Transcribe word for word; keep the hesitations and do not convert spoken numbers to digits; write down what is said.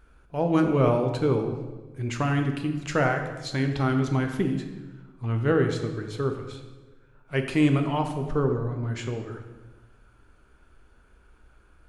All went well till, in trying to keep the track at the same time as my feet, on a very slippery surface, I came an awful perler on my shoulder.